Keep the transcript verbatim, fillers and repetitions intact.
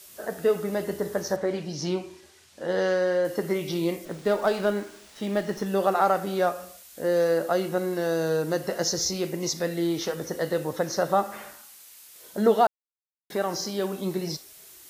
أبدأوا بمادة الفلسفة ريفيزيو أه تدريجيا. أبدأوا أيضا في مادة اللغة العربية أه أيضا أه مادة أساسية بالنسبة لشعبة الأدب والفلسفة. اللغة الفرنسية والإنجليزية